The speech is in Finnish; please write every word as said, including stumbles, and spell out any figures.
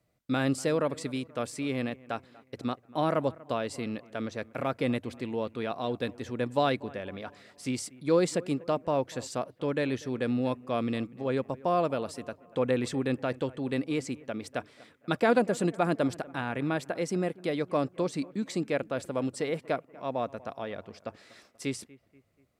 Mä en seuraavaksi viittaa siihen, että, että mä arvottaisin tämmöisiä rakennetusti luotuja autenttisuuden vaikutelmia. Siis joissakin tapauksessa todellisuuden muokkaaminen voi jopa palvella sitä todellisuuden tai totuuden esittämistä. Mä käytän tässä nyt vähän tämmöistä äärimmäistä esimerkkiä, joka on tosi yksinkertaistava, mutta se ehkä avaa tätä ajatusta. Siis